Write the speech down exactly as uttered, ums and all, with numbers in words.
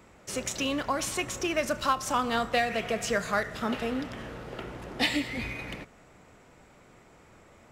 sixteen or sixty, there's a pop song out there that gets your heart pumping.